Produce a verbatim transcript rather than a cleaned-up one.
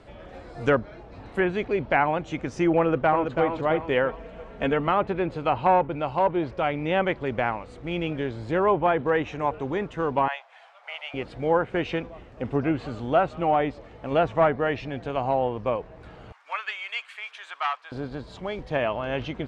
They're physically balanced. You can see one of the balance weights right there. And they're mounted into the hub, and the hub is dynamically balanced, meaning there's zero vibration off the wind turbine, meaning it's more efficient and produces less noise and less vibration into the hull of the boat. One of the unique features about this is its swing tail, and as you can